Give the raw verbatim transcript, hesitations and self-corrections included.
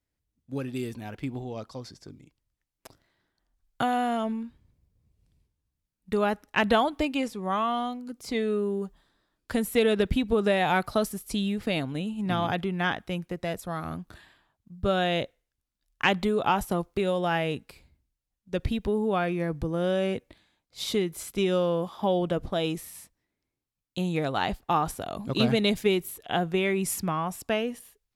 what it is now, the people who are closest to me? Um, do I, I don't think it's wrong to consider the people that are closest to you family. No, mm-hmm. I do not think that that's wrong. But I do also feel like the people who are your blood should still hold a place in your life also. Okay. Even if it's a very small space,